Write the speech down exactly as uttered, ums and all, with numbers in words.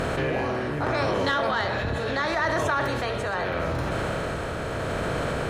Okay, now what? Now you add the salty thing to it.